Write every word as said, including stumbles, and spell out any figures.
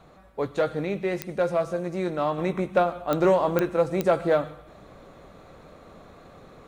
ਉਹ ਚੱਖ नहीं टेस्ट किया साध संगत जी, नाम नहीं पीता, अंदरों अमृत रस नहीं चाखिया।